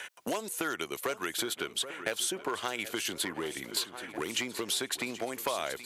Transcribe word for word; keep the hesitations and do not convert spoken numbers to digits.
One-third of the Frederick systems have super high efficiency ratings, ranging from sixteen point five